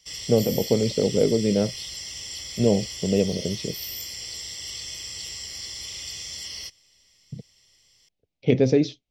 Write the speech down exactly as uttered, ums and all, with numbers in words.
No, tampoco no he visto juegos ni nada. No, no me llamó la atención. G T A seis